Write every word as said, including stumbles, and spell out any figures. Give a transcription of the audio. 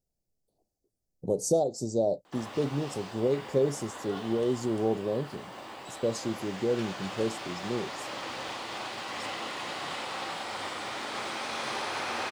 What sucks is that these big meets are great places to raise your world ranking, especially if you're good and you can place these meets.